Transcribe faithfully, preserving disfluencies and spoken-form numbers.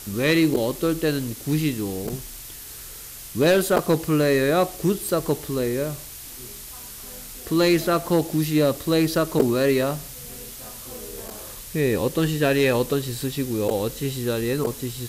where이고 어떨 때는 good이죠. well soccer player야, good soccer player야? play soccer good이야, play soccer well이야? 예, 어떤 시 자리에 어떤 시 쓰시고요. 어찌 시 자리에는 어찌 시